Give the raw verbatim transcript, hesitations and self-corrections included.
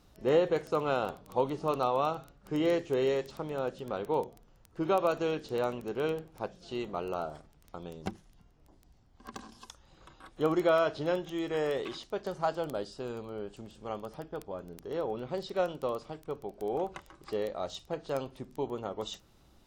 내 백성아 거기서 나와 그의 죄에 참여하지 말고 그가 받을 재앙들을 받지 말라. 아멘. 우리가 지난 주일에 십팔 장 사 절 말씀을 중심으로 한번 살펴보았는데요. 오늘 한 시간 더 살펴보고 이제 십팔 장 뒷부분하고